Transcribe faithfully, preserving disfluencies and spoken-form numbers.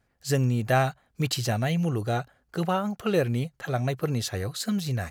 जोंनि दा मिथिजानाय मुलुगआ गोबां फोलेरनि थालांनायफोरनि सायाव सोमजिनाय।